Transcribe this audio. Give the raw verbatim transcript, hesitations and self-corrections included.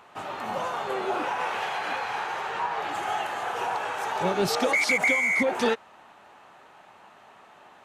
Well, the Scots have gone quickly.